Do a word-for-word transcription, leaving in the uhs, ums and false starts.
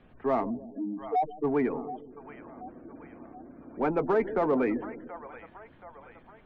drum, cross the wheels. When the brakes are released,